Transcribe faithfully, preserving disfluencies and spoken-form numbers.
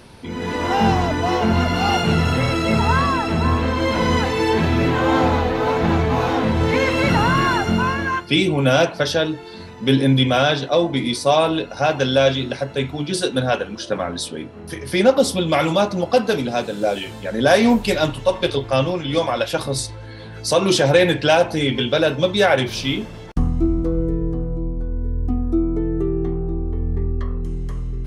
في هناك فشل بالاندماج أو بإيصال هذا اللاجئ لحتى يكون جزء من هذا المجتمع السويدي. في نقص بالمعلومات المقدمة لهذا اللاجئ، يعني لا يمكن أن تطبق القانون اليوم على شخص صار له شهرين ثلاثة بالبلد ما بيعرف شيء.